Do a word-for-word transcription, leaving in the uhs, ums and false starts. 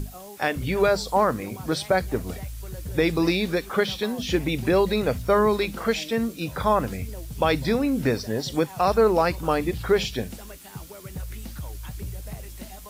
and U S Army, respectively. They believe that Christians should be building a thoroughly Christian economy by doing business with other like-minded Christians.